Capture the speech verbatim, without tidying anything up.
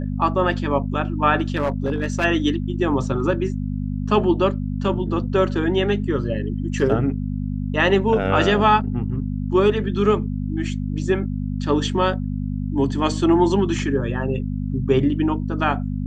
Adana kebaplar, vali kebapları vesaire gelip gidiyor masanıza. Biz tabul dört, tabul dört, dört öğün yemek yiyoruz yani. üç öğün. Sen, yani bu ee, acaba hı hı. böyle bir durum bizim çalışma motivasyonumuzu mu düşürüyor? Yani belli bir noktada